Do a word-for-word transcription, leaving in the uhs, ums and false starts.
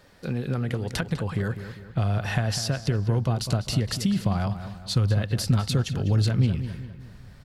and I'm going to get a little technical here, uh, has set their robots.txt file so that it's not searchable. What does that mean?